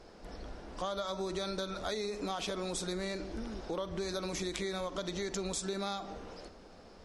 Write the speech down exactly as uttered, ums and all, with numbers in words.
قال أبو جندل أي معشر المسلمين أرد إلى المشركين وقد جئت مسلما